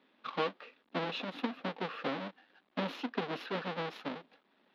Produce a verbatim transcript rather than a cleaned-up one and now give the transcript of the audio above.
rock et la chanson francophone, ainsi que des soirées dansantes.